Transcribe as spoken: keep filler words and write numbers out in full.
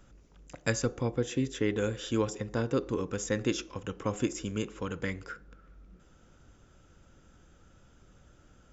as A proprietary trader he was entitled to A percentage of the profits he made for the bank